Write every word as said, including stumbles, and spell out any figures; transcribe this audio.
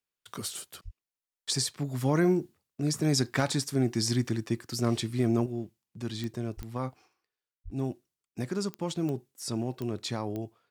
изкуството. Ще си поговорим наистина и за качествените зрители, тъй като знам, че вие много държите на това. Но нека да започнем от самото начало.